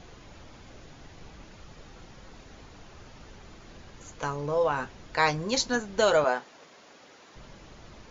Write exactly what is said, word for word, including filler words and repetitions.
Столова, конечно, здорово.